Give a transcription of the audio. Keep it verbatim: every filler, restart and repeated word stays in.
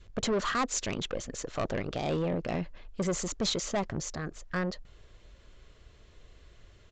but to have had strange business at Fotheringay a year ago is a suspicious circumstance, and